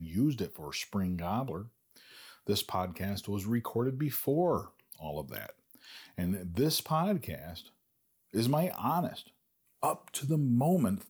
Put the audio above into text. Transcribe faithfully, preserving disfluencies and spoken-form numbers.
used it for Spring Gobbler. This podcast was recorded before all of that. And this podcast is my honest, up to the moment